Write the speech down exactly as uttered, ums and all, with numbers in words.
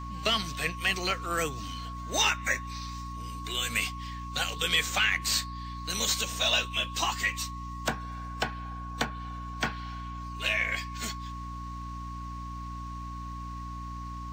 bump in the middle of the room. What? Blimey, that'll be me fags. They must have fell out my pocket. There.